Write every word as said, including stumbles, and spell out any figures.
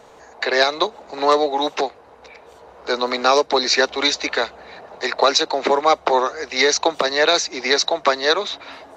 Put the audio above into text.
creando un nuevo grupo denominado Policía Turística, el cual se conforma por diez compañeras y diez compañeros